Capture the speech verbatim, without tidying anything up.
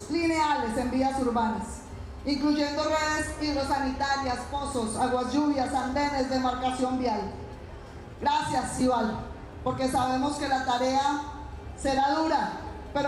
lineales en vías urbanas, incluyendo redes hidrosanitarias, pozos, aguas lluvias, andenes, demarcación vial. Gracias, Cibal, porque sabemos que la tarea será dura,